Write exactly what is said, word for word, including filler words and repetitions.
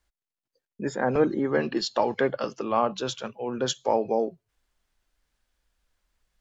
This annual event is touted as the largest and oldest powwow.